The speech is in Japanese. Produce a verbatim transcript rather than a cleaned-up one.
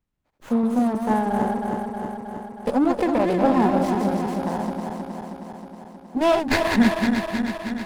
そうそうさ、で思ってたよりご飯美味しそうだった。ね。